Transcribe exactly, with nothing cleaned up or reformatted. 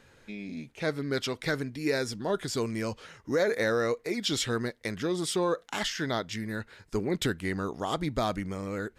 Kevin Mitchell, Kevin Diaz, Marcus O'Neill, Red Arrow, Aegis Hermit, Androsaur, Astronaut Junior, The Winter Gamer, Robbie Bobby Miller,